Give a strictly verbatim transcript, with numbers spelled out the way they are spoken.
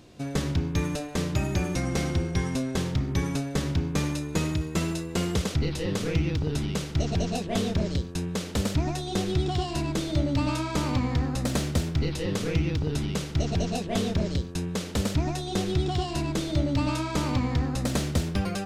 This is Radio Boozy. This, this is Radio Boozy. Tell me if you can, I'm feeling down. This is Radio Boozy. This, this is Radio Boozy.